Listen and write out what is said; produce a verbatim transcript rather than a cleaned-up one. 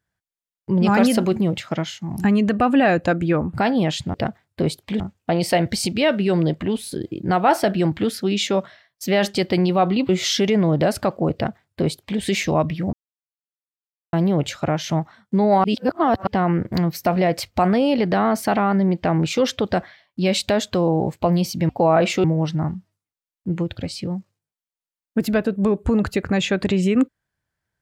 Мне Но кажется, они, будет не очень хорошо. Они добавляют объем. Конечно, да. То есть плюс, они сами по себе объемные, плюс на вас объем, плюс вы еще свяжете это не в облип, а с шириной, да, с какой-то. То есть плюс еще объем. Не очень хорошо. Но там вставлять панели, да, с аранами, там еще что-то, я считаю, что вполне себе, а еще можно. Будет красиво. У тебя тут был пунктик насчет резинки.